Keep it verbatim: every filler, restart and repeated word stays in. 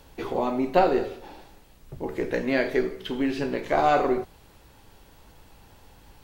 dijo a mitades, porque tenía que subirse en el carro.